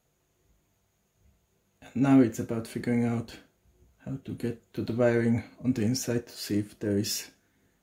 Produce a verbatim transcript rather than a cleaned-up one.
And now it's about figuring out how to get to the wiring on the inside to see if there is